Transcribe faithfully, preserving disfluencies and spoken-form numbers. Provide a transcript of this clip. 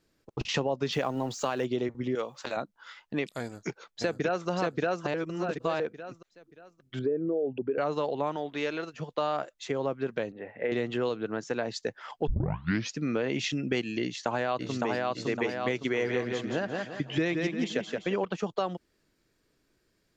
o çabaladığı şey anlamsız hale gelebiliyor falan. Hani aynen. Mesela biraz daha mesela biraz hayatında daha biraz da biraz da düzenli oldu, biraz da olağan olduğu yerlerde çok daha şey olabilir bence. Eğlenceli olabilir. Mesela işte o işte böyle işin belli, işte hayatın işte belli, hayatın işte belli, belki bir evlenmişim. Bir düzene girmiş ya. Bence orada çok daha